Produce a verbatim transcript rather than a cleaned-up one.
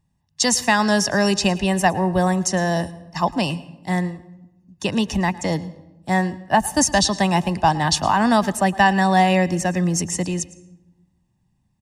just found those early champions that were willing to help me and get me connected. And that's the special thing I think about Nashville. I don't know if it's like that in L A or these other music cities,